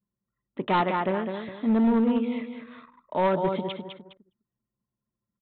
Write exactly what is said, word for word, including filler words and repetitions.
the characters in the movies or the situations.